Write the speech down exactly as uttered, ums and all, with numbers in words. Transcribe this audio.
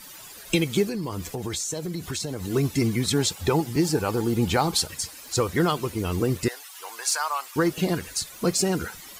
In a given month, over seventy percent of LinkedIn users don't visit other leading job sites. So if you're not looking on LinkedIn, you'll miss out on great candidates like Sandra.